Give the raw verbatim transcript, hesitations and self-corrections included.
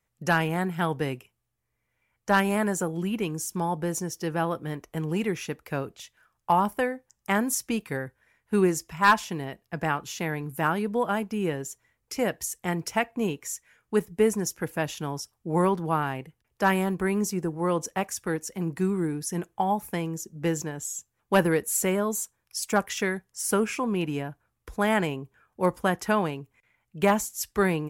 Diane Helbig. Diane is a leading small business development and leadership coach, author, and speaker who is passionate about sharing valuable ideas, tips, and techniques with business professionals worldwide. Diane brings you the world's experts and gurus in all things business, whether it's sales, structure, social media, planning, or plateauing. Guests bring